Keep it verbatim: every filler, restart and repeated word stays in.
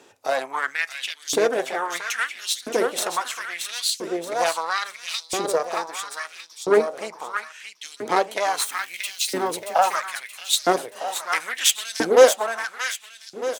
Uh, and we're in Matthew chapter seven. If you're a returnist, thank you so much for being with us. We have a lot of options out there. There's a lot of great people doing podcasts, YouTube channels, all that kind of stuff. And we're just, we're just one of that list.